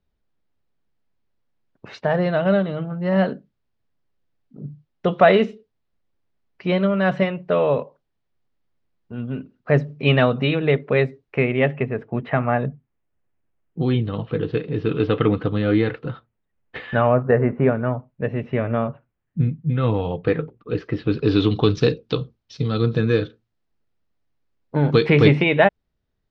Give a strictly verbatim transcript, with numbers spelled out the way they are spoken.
Uy, dale, no ha ganado ningún mundial. Tu país tiene un acento, mm, pues, inaudible, pues, que dirías que se escucha mal. Uy, no, pero ese- eso- esa pregunta muy abierta. No, decís sí o no, decís sí o no. N- No, pero es que eso es, eso es un concepto, si me hago entender. Mm, Pues, sí, sí, pues, sí, dale.